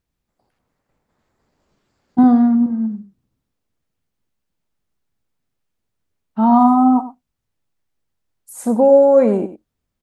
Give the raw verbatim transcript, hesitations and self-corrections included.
うん。ああ、すごい。